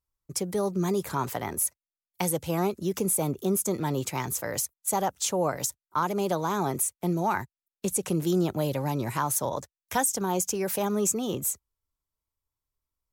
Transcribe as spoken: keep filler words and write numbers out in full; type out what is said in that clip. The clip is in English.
to build money confidence. As a parent, you can send instant money transfers, set up chores, automate allowance, and more. It's a convenient way to run your household, customized to your family's needs.